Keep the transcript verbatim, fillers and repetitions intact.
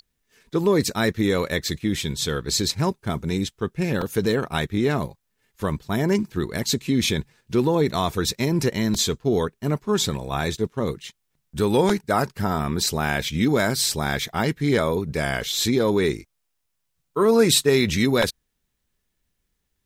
Deloitte's I P O execution services help companies prepare for their I P O. From planning through execution, Deloitte offers end-to-end support and a personalized approach. Deloitte.com slash US slash IPO dash COE. Early stage U S